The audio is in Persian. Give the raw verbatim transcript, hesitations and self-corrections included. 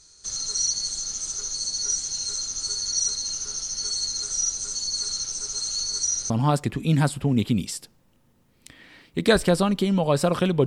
آنها هست که تو این هست و تو اون یکی نیست. یکی از کسانی که این مقایسه رو خیلی با